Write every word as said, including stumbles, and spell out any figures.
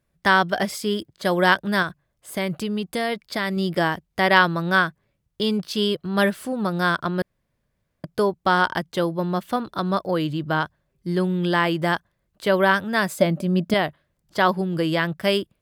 ꯇꯥꯕ ꯑꯁꯤ ꯆꯥꯎꯔꯥꯛꯅ ꯁꯦꯟꯇꯤꯃꯤꯇꯔ ꯆꯅꯤꯒ ꯇꯔꯥꯃꯉꯥ ꯏꯟꯆꯤ ꯃꯔꯐꯨꯃꯉꯥ ꯑꯃꯁꯨꯡ ꯑꯇꯣꯞꯄ ꯑꯆꯧꯕ ꯃꯐꯝ ꯑꯃ ꯑꯣꯏꯔꯤꯕ ꯂꯨꯡ ꯂꯥꯏꯗ ꯆꯥꯎꯔꯥꯛꯅ ꯁꯦꯟꯇꯤꯃꯤꯇꯔ ꯆꯍꯨꯝꯒ ꯌꯥꯡꯈꯩ